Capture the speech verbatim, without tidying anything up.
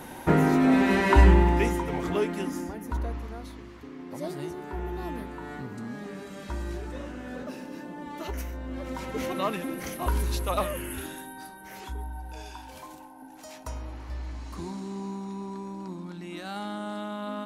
Deze de machleukjes. Meinst du, staat die naast je? Dat is niet. Ik heb nog niet afgestaan.